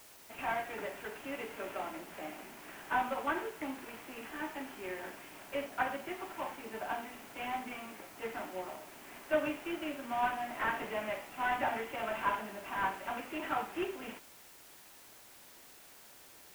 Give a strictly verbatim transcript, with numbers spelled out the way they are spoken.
a character that's reputed to have gone insane. Um, but one of the things we see happen here is are the difficulties of understanding different worlds. So we see these modern academics trying to understand what happened in the past, and we see how deeply